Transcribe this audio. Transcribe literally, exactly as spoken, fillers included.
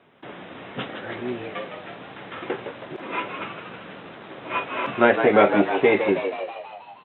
Nice thing about these cases,